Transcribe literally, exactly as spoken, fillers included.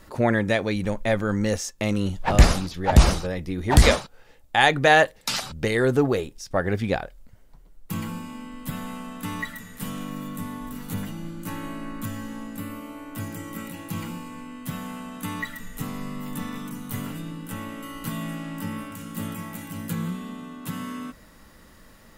cornered. That way you don't ever miss any of these reactions that I do. Here we go. Agbat, Bear the Weight. Spark it if you got it.